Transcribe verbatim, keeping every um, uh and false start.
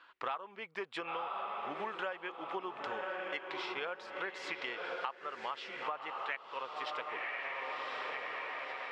প্রারম্ভিকদের জন্য গুগল ড্রাইভে উপলব্ধ একটি শেয়ার্ড স্প্রেডশিটে আপনার মাসিক বাজেট ট্র্যাক করার চেষ্টা করুন।